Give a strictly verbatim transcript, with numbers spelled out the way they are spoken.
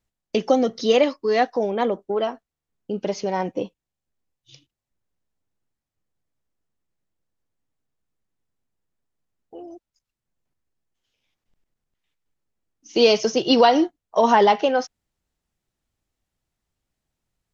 Él cuando quiere juega con una locura impresionante. Sí, eso sí. Igual, ojalá que no